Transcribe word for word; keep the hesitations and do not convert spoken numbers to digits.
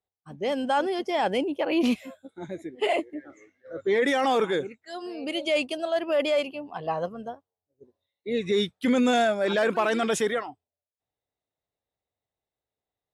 അത് എന്താന്ന് ചോദിച്ചാൽ അതെനിക്കറിയില്ല. പേടിയാണോ അവർക്ക്? അവർക്കും ഇവര് ജയിക്കുന്നുള്ള ഒരു പേടിയായിരിക്കും, അല്ലാതെ എന്താ. ഈ ജയിക്കുമെന്ന് എല്ലാരും പറയുന്നുണ്ട്, ശരിയാണോ?